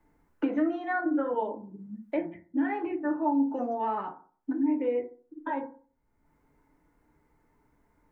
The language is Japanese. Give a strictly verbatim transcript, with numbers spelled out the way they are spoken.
ディズニーランド、え、ないです、香港は。ないです。はい。